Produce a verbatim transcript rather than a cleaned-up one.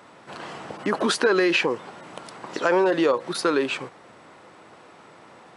E o Constellation. Tá vendo ali, ó, Constellation.